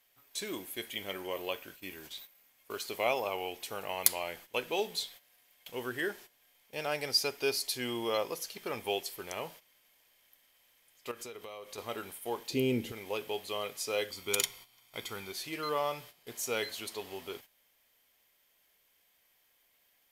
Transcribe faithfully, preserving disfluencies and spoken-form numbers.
two fifteen hundred watt electric heaters. First of all, I will turn on my light bulbs over here, and I'm going to set this to, uh, let's keep it on volts for now. Starts at about one hundred fourteen, turn the light bulbs on, it sags a bit. I turn this heater on, it sags just a little bit.